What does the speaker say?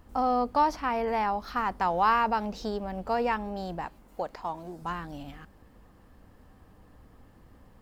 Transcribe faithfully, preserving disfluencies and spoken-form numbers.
เออก็ใช้แล้วค่ะแต่ว่าบางทีมันก็ยังมีแบบปวดท้องอยู่บ้างอย่างเงี้ย